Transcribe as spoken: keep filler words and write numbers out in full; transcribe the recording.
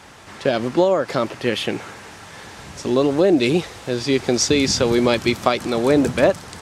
to have a blower competition. It's a little windy, as you can see, so we might be fighting the wind a bit.